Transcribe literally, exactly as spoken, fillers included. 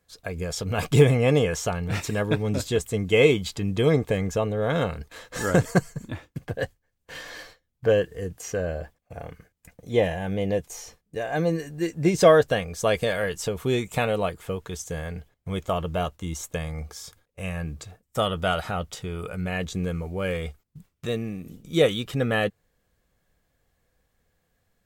I guess I'm not giving any assignments and everyone's just engaged in doing things on their own. Right. but, but it's, uh, um, yeah, I mean, it's, I mean, th- these are things like, all right, so if we kind of like focused in and we thought about these things and thought about how to imagine them away, then yeah, you can imagine